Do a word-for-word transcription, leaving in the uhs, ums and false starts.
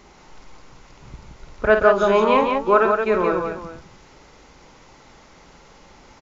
Продолжение город героев.